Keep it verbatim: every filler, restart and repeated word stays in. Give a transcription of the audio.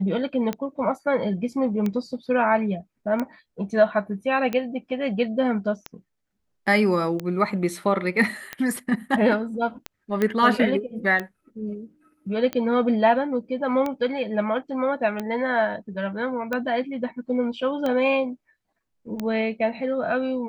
بيقولك ان الكركم اصلا الجسم بيمتصه بسرعه عاليه، فاهمه؟ انت لو حطيتيه على جلدك كده الجلد هيمتصه. ايوه، والواحد بيصفر كده بس ايوه بالظبط. ما هو بيطلعش اللي بيقولك إن- فعلا. بيقولك ان هو باللبن وكده. ماما بتقولي لما قلت لماما تعمل لنا تجرب لنا الموضوع ده، قالت لي ده احنا كنا بنشربه زمان وكان حلو قوي